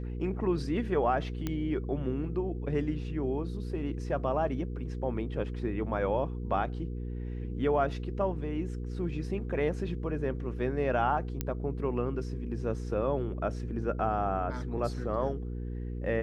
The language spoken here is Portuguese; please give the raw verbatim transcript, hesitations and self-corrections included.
Inclusive, eu acho que o mundo religioso seria, se abalaria, principalmente, eu acho que seria o maior baque. E eu acho que talvez surgissem crenças de, por exemplo, venerar quem está controlando a civilização, a, civiliza a ah, simulação. É,